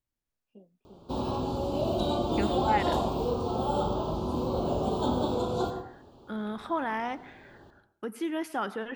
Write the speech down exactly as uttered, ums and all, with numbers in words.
挺挺挺腐败的。嗯，后来我记着小学的